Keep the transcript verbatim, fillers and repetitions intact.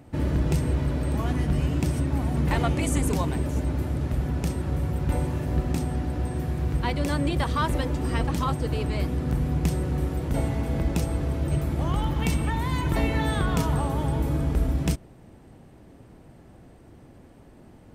I'm a businesswoman. I do not need a husband to have a house to live in.